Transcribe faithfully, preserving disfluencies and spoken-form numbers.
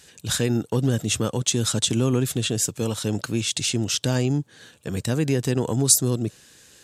לכן עוד מעט נשמע עוד שיר אחד שלו, לא לפני שנספר לכם כביש תשעים ושתיים, למיטב ידיעתנו עמוס מאוד